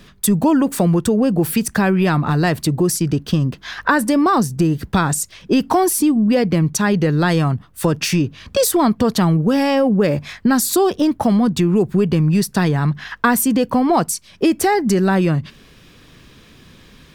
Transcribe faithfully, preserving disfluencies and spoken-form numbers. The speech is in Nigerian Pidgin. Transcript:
to go look for motor wey go fit carry am alive to go see the king. As the mouse dey pass, e come see where dem tie the lion for tree. This one touch am well well. Na so im comot the rope wey dem use tie am. As e dey comot, e tell the lion,